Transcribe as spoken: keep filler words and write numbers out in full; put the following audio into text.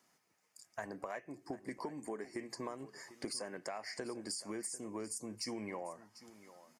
Einem breiten Publikum wurde Hindman durch seine Darstellung des Wilson Wilson Junior